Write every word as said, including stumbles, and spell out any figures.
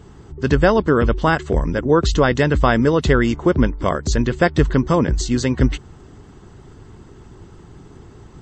The developer of a platform that works to identify military equipment parts and defective components using computer